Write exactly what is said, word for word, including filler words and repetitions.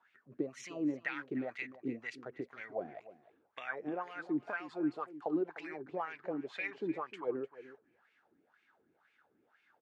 been seen and documented in this particular way. By analyzing thousands of politically inclined conversations on Twitter,